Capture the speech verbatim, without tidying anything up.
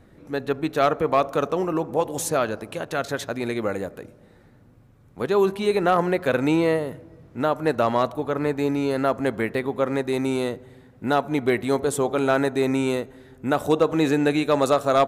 मैं जब भी चार पे बात करता हूँ ना, लोग बहुत गुस्से आ जाते, क्या चार चार शादियाँ लेके बैठ जाता है। वजह उसकी है कि ना हमने करनी है, ना अपने दामाद को करने देनी है, ना अपने बेटे को करने देनी है, ना अपनी बेटियों पे सोकल लाने देनी है, ना खुद अपनी ज़िंदगी का मज़ा ख़राब